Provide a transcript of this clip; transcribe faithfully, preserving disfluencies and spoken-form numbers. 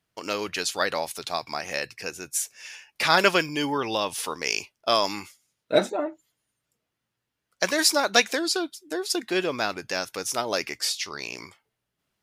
don't know just right off the top of my head because it's kind of a newer love for me. Um, That's fine. And there's not like there's a there's a good amount of death, but it's not like extreme.